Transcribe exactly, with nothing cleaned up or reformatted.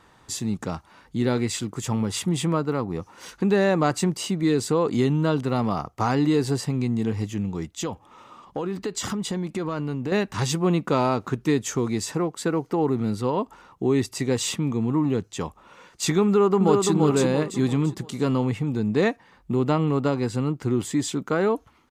있으니까 일하기 싫고 정말 심심하더라고요. 근데 마침 티비에서 옛날 드라마 발리에서 생긴 일을 해주는 거 있죠. 어릴 때 참 재밌게 봤는데 다시 보니까 그때의 추억이 새록새록 떠오르면서 오에스티가 심금을 울렸죠. 지금 들어도 멋진 노래, 멋진, 멋진, 요즘은 멋진, 듣기가 멋진. 너무 힘든데 노닥노닥에서는 들을 수 있을까요?